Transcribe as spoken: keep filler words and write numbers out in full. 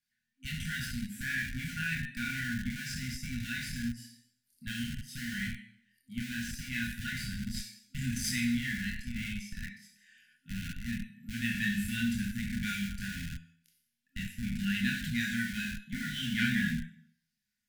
Interesting fact, you and I got our U S A C license, no, sorry, U S C F license in the same year, nineteen eighty-six. Uh, it would have been fun to think about uh, if we lined up together, but you were a little younger